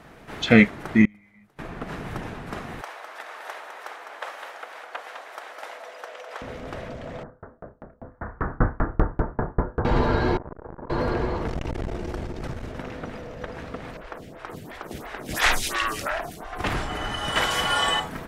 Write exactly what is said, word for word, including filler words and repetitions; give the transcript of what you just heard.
take the